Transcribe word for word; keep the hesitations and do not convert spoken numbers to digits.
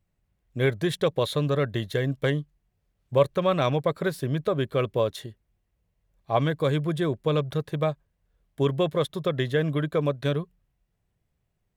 ନିର୍ଦ୍ଦିଷ୍ଟ ପସନ୍ଦର ଡିଜାଇନ୍ ପାଇଁ ବର୍ତ୍ତମାନ ଆମ ପାଖରେ ସୀମିତ ବିକଳ୍ପ ଅଛି। ଆମେ କହିବୁ ଯେ ଉପଲବ୍ଧ ଥିବା ପୂର୍ବ ପ୍ରସ୍ତୁତ ଡିଜାଇନ୍‌ଗୁଡ଼ିକ ମଧ୍ୟରୁ